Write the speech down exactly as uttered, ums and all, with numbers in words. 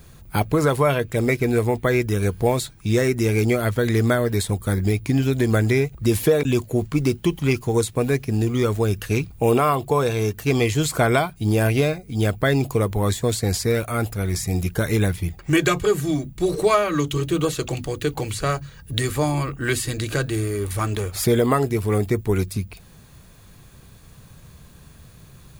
Après avoir réclamé que nous n'avons pas eu de réponse, il y a eu des réunions avec les membres de son cabinet qui nous ont demandé de faire les copies de toutes les correspondances que nous lui avons écrites. On a encore réécrit, mais jusqu'à là, il n'y a rien, il n'y a pas une collaboration sincère entre les syndicats et la ville. Mais d'après vous, pourquoi l'autorité doit se comporter comme ça devant le syndicat des vendeurs? C'est le manque de volonté politique.